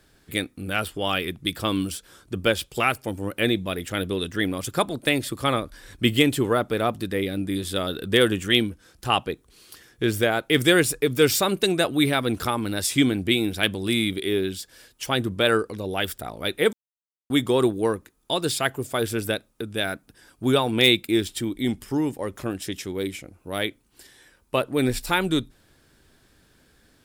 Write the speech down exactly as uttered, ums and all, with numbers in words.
And that's why it becomes the best platform for anybody trying to build a dream. Now, it's a couple of things to kind of begin to wrap it up today on this uh, Dare to Dream topic. Is that if there's if there's something that we have in common as human beings, I believe, is trying to better the lifestyle, right? Every we go to work, all the sacrifices that that we all make is to improve our current situation, right? But when it's time to